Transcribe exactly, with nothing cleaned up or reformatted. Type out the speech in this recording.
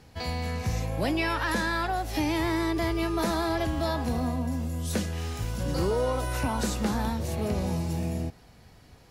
When you're out of hand and your muddy bubbles roll across my floor.